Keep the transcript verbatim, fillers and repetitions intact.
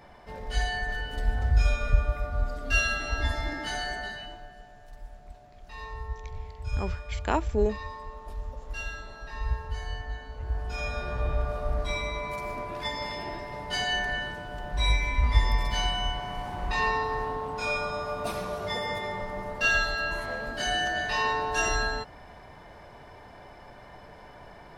В шкафу.